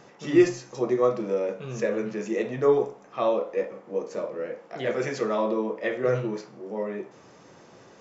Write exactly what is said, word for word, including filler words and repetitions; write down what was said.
he is holding on to the seventh jersey, and you know how that works out, right? Yeah. Ever since Ronaldo, everyone who's wore it